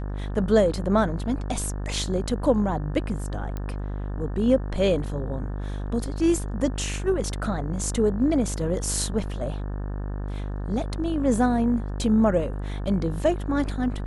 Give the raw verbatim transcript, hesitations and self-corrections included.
The blow to the management, especially to Comrade Bickersdyke, will be a painful one, but it is the truest kindness to administer it swiftly. Let me resign tomorrow and devote my time to